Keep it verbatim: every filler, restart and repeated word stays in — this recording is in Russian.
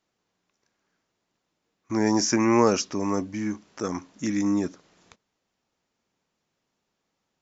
но я не сомневаюсь что набью там или нет